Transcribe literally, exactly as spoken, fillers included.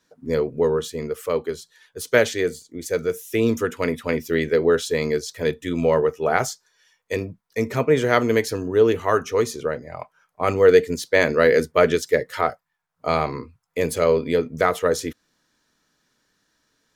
you know, where we're seeing the focus, especially as we said, the theme for twenty twenty-three that we're seeing is kind of do more with less. And, and companies are having to make some really hard choices right now on where they can spend, right, as budgets get cut. Um, and so, you know, that's where I see